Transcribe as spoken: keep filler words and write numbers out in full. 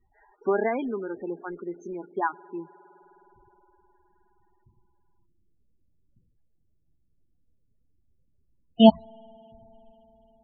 Vorrei il numero telefonico del signor Piatti. Yes.